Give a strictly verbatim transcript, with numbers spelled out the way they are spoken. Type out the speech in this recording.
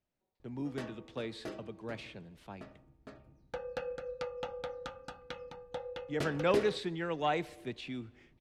to move into the place of aggression and fight. You ever notice in your life that you